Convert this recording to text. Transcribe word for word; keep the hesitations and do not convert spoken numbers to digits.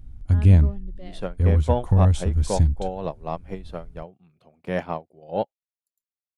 Again, 以上嘅方法喺各個瀏覽器上有唔同嘅效果。